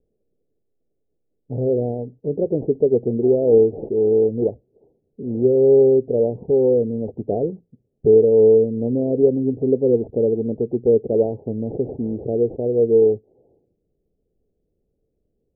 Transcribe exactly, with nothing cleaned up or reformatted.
Ahora, otra consulta que tendría es, eh, mira, yo trabajo en un hospital, pero no me haría ningún problema de buscar algún otro tipo de trabajo. No sé si sabes algo de